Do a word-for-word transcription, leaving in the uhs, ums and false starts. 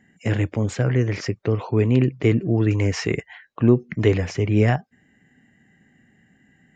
es responsable del sector juvenil del Udinese, club de la Serie A.